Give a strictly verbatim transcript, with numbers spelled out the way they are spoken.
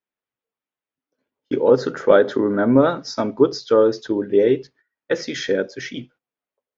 He also tried to remember some good stories to relate as he sheared the sheep.